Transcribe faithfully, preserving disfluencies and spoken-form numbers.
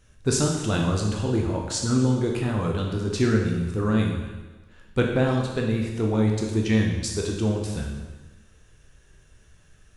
The sunflowers and hollyhocks no longer cowered under the tyranny of the rain, but bowed beneath the weight of the gems that adorned them.